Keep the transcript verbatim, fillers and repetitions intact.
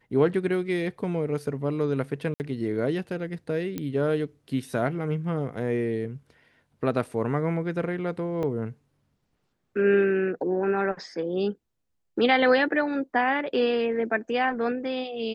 Igual yo creo que es como reservarlo de la fecha en la que llegáis hasta la que estáis y ya yo quizás la misma eh, plataforma como que te arregla todo, weón. Mm, uh, no lo sé. Mira, le voy a preguntar eh, de partida dónde